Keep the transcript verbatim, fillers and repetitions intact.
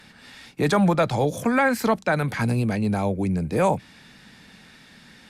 예전보다 더욱 혼란스럽다는 반응이 많이 나오고 있는데요.